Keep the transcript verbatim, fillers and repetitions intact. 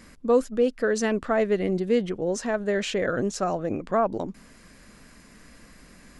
Both bakers and private individuals have their share in solving the problem.